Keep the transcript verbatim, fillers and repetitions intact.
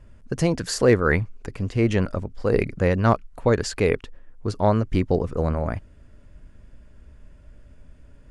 The taint of slavery, the contagion of a plague they had not quite escaped, was on the people of Illinois.